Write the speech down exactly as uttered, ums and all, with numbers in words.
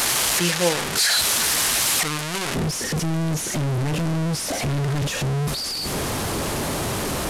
Behold, the news, deeds and riddles and rituals.